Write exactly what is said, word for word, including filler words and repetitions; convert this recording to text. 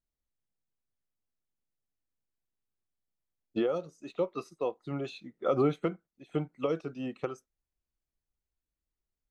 Ja, das, ich glaube, das ist auch ziemlich, also ich finde, ich finde Leute, die Calisthenics